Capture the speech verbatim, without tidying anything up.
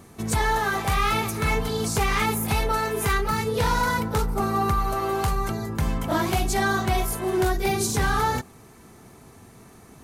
جادت همیشه از امام زمان یاد بکن، با حجابت اونو دلشاد